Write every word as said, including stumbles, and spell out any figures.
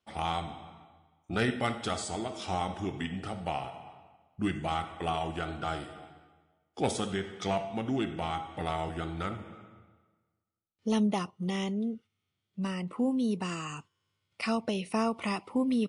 พราหมณ์ในปัญจสารคามเพื่อบิณฑบาตด้วยบาตรเปล่าอย่างใดก็เสด็จกลับมาด้วยบาตรเปล่าอย่างนั้นลำดับนั้นมารผู้มีบาปเข้าไปเฝ้าพระผู้มี